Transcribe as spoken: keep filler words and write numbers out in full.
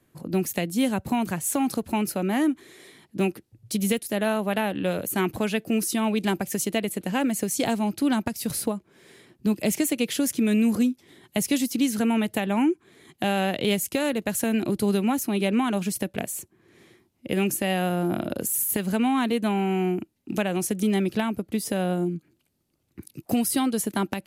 Donc, c'est-à-dire apprendre à s'entreprendre soi-même. Donc, tu disais tout à l'heure, voilà, le, c'est un projet conscient, oui, de l'impact sociétal, et cetera, mais c'est aussi avant tout l'impact sur soi. Donc, est-ce que c'est quelque chose qui me nourrit? Est-ce que j'utilise vraiment mes talents? euh, Et est-ce que les personnes autour de moi sont également à leur juste place? Et donc, c'est, euh, c'est vraiment aller dans, voilà, dans cette dynamique-là un peu plus euh, consciente de cet impact